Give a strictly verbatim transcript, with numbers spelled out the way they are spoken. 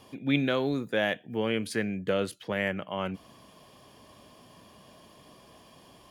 We know that Williamson does plan on